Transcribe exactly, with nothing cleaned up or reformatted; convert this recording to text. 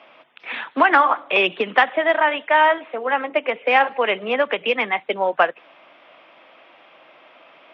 Bueno, eh, quien tache de radical seguramente que sea por el miedo que tienen a este nuevo partido.